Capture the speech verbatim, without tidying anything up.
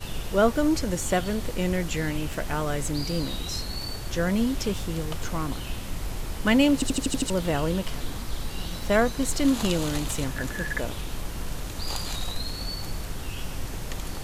Welcome to the seventh inner journey for allies and demons. Journey to heal trauma. My name is LaValle McKenna, therapist and healer in San Francisco.